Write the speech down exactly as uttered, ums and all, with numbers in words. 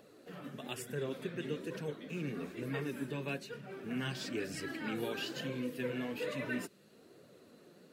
A stereotypy dotyczą innych. My mamy budować nasz język miłości, intymności, bliskości.